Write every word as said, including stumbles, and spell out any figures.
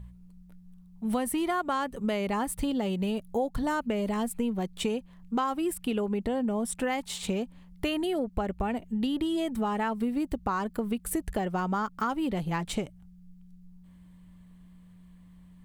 વઝીરાબાદ બૈરાઝથી લઈને ઓખલા બૈરાઝની વચ્ચે બાવીસ કિલોમીટરનો સ્ટ્રેચ છે, તેની ઉપર પણ ડીડીએ દ્વારા વિવિધ પાર્ક વિકસિત કરવામાં આવી રહ્યા છે.